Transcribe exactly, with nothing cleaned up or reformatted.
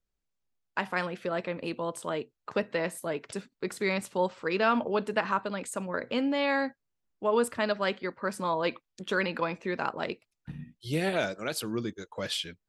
I finally feel like I'm able to like quit this, like to experience full freedom? What did that happen like somewhere in there? What was kind of like your personal like journey going through that? Like, yeah, no, that's a really good question.